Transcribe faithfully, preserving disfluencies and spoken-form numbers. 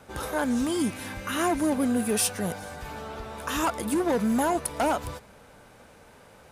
Upon me, I will renew your strength. I, you will mount up